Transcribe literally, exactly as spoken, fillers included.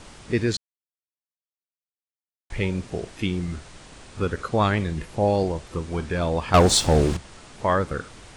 It is a painful theme, the decline and fall of the Waddell household, farther